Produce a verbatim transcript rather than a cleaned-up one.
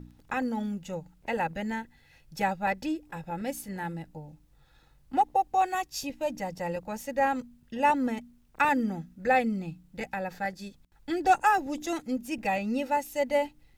anɔ ŋudzɔ elabena dzaʋaɖi aʋa mesina ame o. Mɔkpɔkpɔ na tsi ƒe dzadza le kɔsiɖa la me anɔ blaene ɖe alafa dzi. Ŋdɔ aʋu tso ŋdi ga enyi va se ɖe